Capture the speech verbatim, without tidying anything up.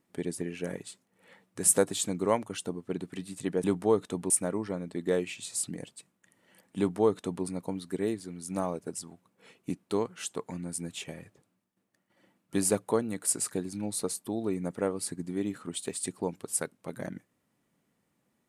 перезаряжаясь. Достаточно громко, чтобы предупредить ребят. Любой, кто был снаружи о надвигающейся смерти. Любой, кто был знаком с Грейвзом, знал этот звук и то, что он означает. Беззаконник соскользнул со стула и направился к двери, хрустя стеклом под сапогами.